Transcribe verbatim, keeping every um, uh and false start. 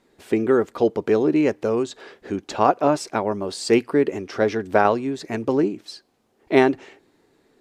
finger of culpability at those who taught us our most sacred and treasured values and beliefs. And